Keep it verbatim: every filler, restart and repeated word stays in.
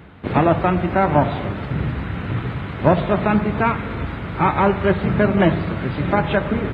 alla santità vostra. Vostra santità ha altresì permesso che si faccia qui